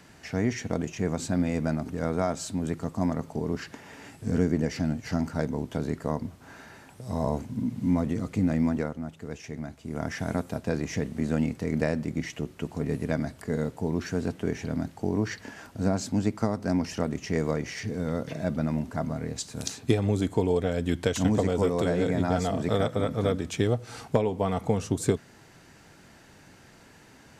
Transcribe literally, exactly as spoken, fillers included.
és Radicséva személyében, ugye az Ars Musica Kamarakórus rövidesen Sanghajba utazik a, a, a kínai magyar nagykövetség meghívására, tehát ez is egy bizonyíték, de eddig is tudtuk, hogy egy remek kórusvezető és remek kórus az Ars Musica, de most Radicséva is ebben a munkában részt vesz. Ilyen Musicolore együttesnek a, a vezetője, igen, igen, a Radicséva. Valóban a konstrukció